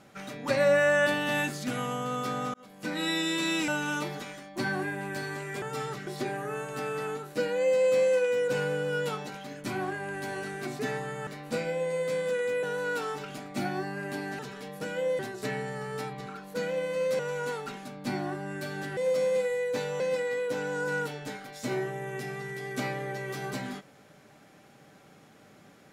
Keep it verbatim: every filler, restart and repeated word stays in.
Where's your freedom? Where's your freedom? Where's your freedom? Where's your freedom?